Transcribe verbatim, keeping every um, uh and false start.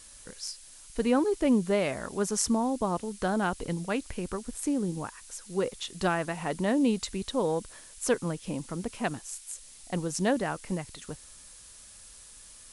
For the only thing there was a small bottle done up in white paper with sealing wax, which, Diva had no need to be told, certainly came from the chemist's, and was no doubt connected with